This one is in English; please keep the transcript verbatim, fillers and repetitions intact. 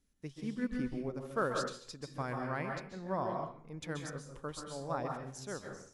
The Hebrew people were the first to define right and wrong in terms of personal life and service.